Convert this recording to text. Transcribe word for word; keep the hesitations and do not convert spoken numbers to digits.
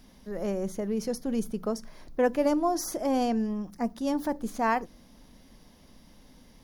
eh, servicios turísticos, pero queremos eh, aquí enfatizar